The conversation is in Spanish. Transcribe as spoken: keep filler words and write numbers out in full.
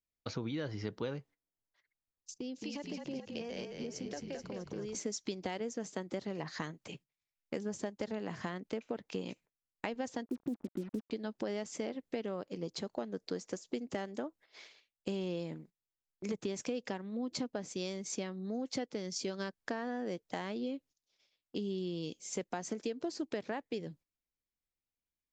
a su vida si se puede. Sí, Sí, fíjate fíjate que, que eh, yo eh, siento que siento que como tú como dices, pintar es bastante relajante. Es bastante relajante porque hay bastantes pasatiempos que uno puede hacer, pero el hecho cuando tú estás pintando, eh, le tienes que dedicar mucha paciencia, mucha atención a cada detalle y se pasa el tiempo súper rápido.